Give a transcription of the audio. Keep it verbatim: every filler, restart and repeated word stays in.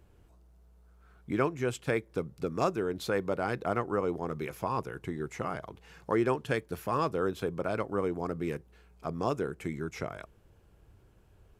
You don't just take the, the mother and say, but I, I don't really want to be a father to your child. Or you don't take the father and say, but I don't really want to be a, a mother to your child.